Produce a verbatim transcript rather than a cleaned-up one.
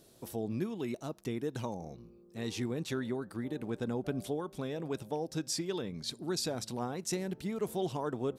Full newly updated home. As you enter, you're greeted with an open floor plan with vaulted ceilings, recessed lights, and beautiful hardwood